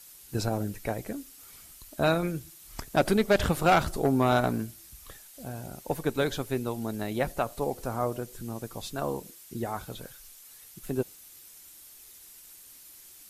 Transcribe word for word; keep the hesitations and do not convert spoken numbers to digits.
de zaal in te kijken. Um, nou, toen ik werd gevraagd om, uh, uh, of ik het leuk zou vinden om een uh, Jefta-talk te houden, toen had ik al snel ja gezegd. Ik vind het